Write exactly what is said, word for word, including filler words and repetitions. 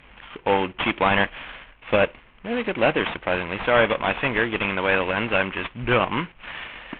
old cheap liner, but really good leather, surprisingly. Sorry about my finger getting in the way of the lens. I'm just dumb.